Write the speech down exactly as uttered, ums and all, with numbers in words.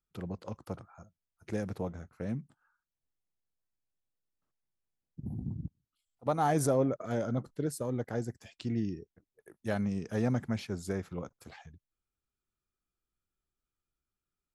طلبات اكتر ه- هتلاقيها بتواجهك، فاهم؟ طب انا عايز اقول آه، انا كنت لسه اقول لك عايزك تحكي لي يعني ايامك ماشيه ازاي في الوقت الحالي.